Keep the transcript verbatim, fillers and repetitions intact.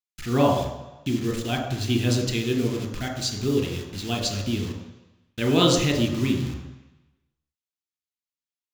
After all, he would reflect as he hesitated over the practicability of his life's ideal, there was Hetty Green.